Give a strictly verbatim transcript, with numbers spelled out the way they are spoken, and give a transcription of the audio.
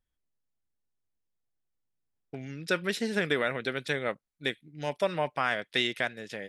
ผมจะไม่ใช่เชิงเด็กแว้นผมจะเป็นเชิงแบบเด็กมอต้นมอปลายแบบตีกันเฉย